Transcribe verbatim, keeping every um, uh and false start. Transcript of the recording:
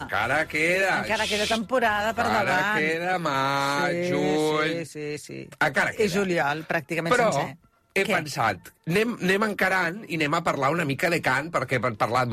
Encara queda. Encara queda temporada per davant. Encara queda maig, sí, juny... Sí, sí, sí. Encara queda. I juliol, pràcticament Però sencer. Però he Què? pensat, anem, anem encarant i anem a parlar una mica de cant, perquè per parlar